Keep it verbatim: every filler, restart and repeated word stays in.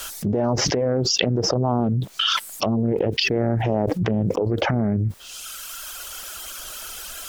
Downstairs in the salon, only a chair had been overturned.